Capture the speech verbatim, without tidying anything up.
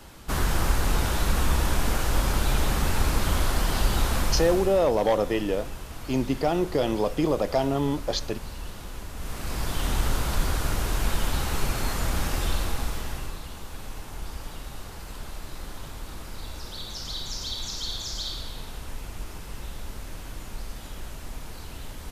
Seure a la vora d'ella, indicant que en la pila de cànem estaria...